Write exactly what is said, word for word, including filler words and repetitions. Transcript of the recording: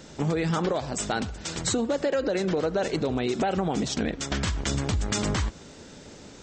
های همراه هستند. صحبت را در این باره در ادامه برنامه میشنویم.